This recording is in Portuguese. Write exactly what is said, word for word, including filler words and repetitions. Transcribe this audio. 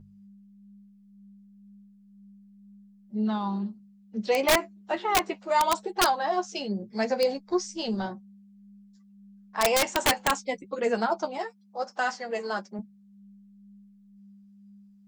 Não. O trailer já é tipo, é um hospital, né? Assim, mas eu vi ele por cima. Aí essa série tá assistindo tipo Grey's Anatomy, é? Outro tá assistindo Grey's Anatomy.